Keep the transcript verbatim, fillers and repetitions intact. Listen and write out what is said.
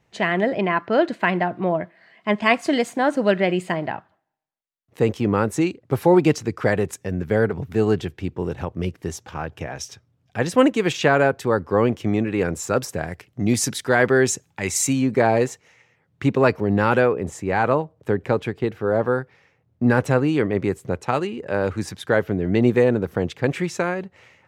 channel in Apple to find out more. And thanks to listeners who've already signed up. Thank you, Mansi. Before we get to the credits and the veritable village of people that help make this podcast, I just want to give a shout out to our growing community on Substack. New subscribers, I see you guys. People like Renato in Seattle, Third Culture Kid Forever. Natalie, or maybe it's Natalie, uh, who subscribed from their minivan in the French countryside.